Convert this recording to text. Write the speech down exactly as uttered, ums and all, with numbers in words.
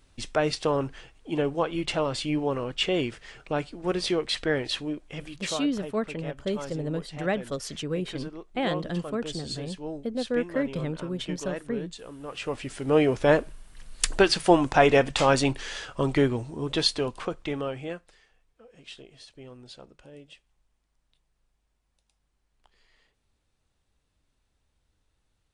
based on, you know, what you tell us you want to achieve. Like, what is your experience? Have you the tried shoes of fortune had placed him in the most dreadful situation, and, unfortunately, it never occurred to him on, to wish um, himself free. I'm not sure if you're familiar with that, but it's a form of paid advertising on Google. We'll just do a quick demo here. Actually, it has to be on this other page.